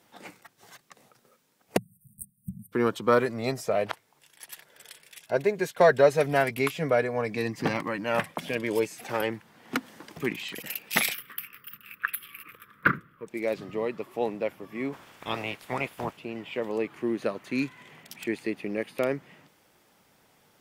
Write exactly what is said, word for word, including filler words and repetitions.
Pretty much about it in the inside. I think this car does have navigation, but I didn't want to get into that right now. It's going to be a waste of time. Pretty sure. Hope you guys enjoyed the full in-depth review on the twenty fourteen Chevrolet Cruze L T. Be sure to stay tuned next time.